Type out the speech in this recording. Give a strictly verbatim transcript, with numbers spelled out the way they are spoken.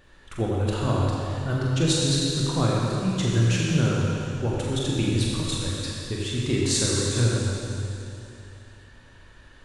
Woman at heart, and justice required that each of them should know what was to be his prospect if she did so return.